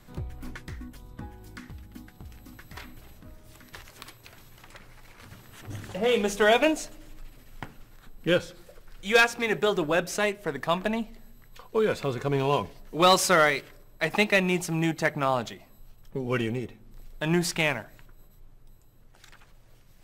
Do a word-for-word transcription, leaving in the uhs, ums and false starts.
Hey, Mister Evans? Yes? You asked me to build a website for the company? Oh yes, how's it coming along? Well, sir, I, I think I need some new technology. What do you need? A new scanner.